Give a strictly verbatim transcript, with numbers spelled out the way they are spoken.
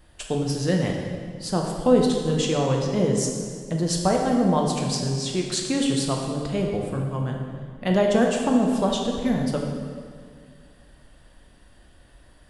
Thomas is in it, self-poised though she always is, and despite my remonstrances, she excused herself from the table for a moment, and I judged from the flushed appearance of